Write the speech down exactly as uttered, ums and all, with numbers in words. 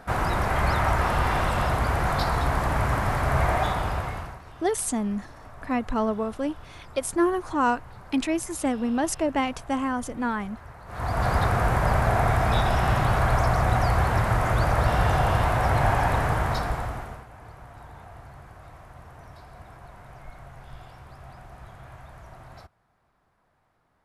"Listen," cried Paula Wolfley. "It's nine o'clock, and Teresa said we must go back to the house at nine."